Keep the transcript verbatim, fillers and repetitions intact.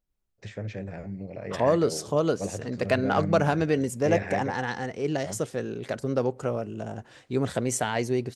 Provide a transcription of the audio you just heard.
كنتش فعلا شايل هم ولا اي حاجه خالص و... ولا خالص. حاطط انت في دماغي كان بقى اكبر هم هم بالنسبه اي لك انا حاجه. انا انا ايه اللي هيحصل في الكرتون ده بكره، ولا يوم الخميس عايزه يجي